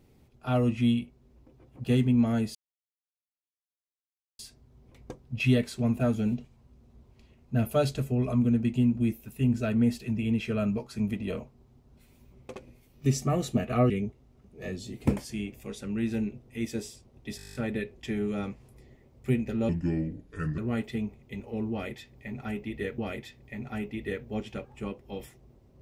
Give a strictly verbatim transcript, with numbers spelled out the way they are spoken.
R O G gaming mice G X one thousand. Now first of all, I'm going to begin with the things I missed in the initial unboxing video. This mouse mat, as you can see, for some reason Asus decided to um, print the logo and the writing in all white, and I did a white and I did a bodged up job of